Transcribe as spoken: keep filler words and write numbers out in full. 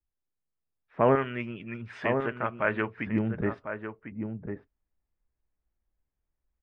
Falando em, em ser capaz de eu pedir um desse, capaz de eu pedir um desse.